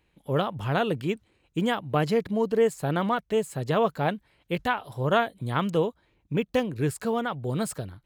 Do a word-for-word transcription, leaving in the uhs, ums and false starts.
ᱚᱲᱟᱜ ᱵᱷᱟᱲᱟ ᱞᱟᱹᱜᱤᱫ ᱤᱧᱟᱹᱜ ᱵᱟᱡᱮᱴ ᱢᱩᱫᱽᱨᱮ ᱥᱟᱱᱟᱢᱟᱜ ᱛᱮ ᱥᱟᱡᱟᱣ ᱟᱠᱟᱱ ᱮᱴᱟᱜ ᱦᱚᱨᱟ ᱧᱟᱢ ᱫᱚ ᱢᱤᱫᱴᱟᱝ ᱨᱟᱹᱥᱠᱟᱹᱣᱟᱱᱟᱜ ᱵᱳᱱᱟᱥ ᱠᱟᱱᱟ ᱾